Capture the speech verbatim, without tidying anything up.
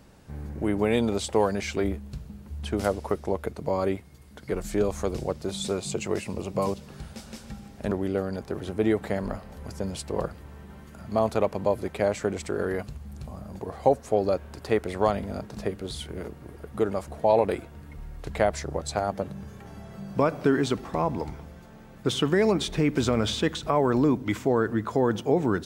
We went into the store initially to have a quick look at the body, to get a feel for the, what this uh, situation was about. And we learned that there was a video camera within the store, uh, mounted up above the cash register area. Uh, we're hopeful that the tape is running and that the tape is uh, good enough quality to capture what's happened. But there is a problem. The surveillance tape is on a six-hour loop before it records over its